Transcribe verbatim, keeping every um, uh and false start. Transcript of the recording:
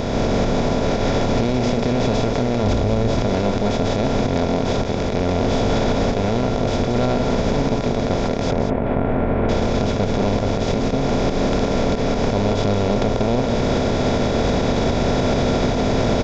Y si tienes que hacer también los colores, también lo puedes hacer. Digamos que queremos tener una costura un poquito café, vamos a por un cafecito, vamos a ver el otro color.